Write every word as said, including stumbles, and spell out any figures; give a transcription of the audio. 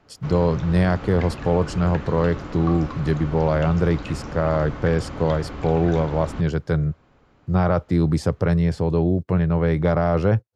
do nejakého spoločného projektu, kde by bol aj Andrej Kiska, aj pé es ká, aj Spolu a vlastne, že ten narratív by sa preniesol do úplne novej garáže